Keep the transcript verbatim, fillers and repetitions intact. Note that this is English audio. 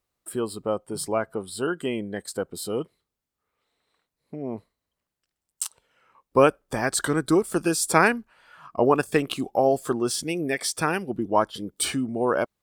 feels about this lack of Zergain next episode. Hmm. But that's going to do it for this time. I want to thank you all for listening. Next time, we'll be watching two more episodes.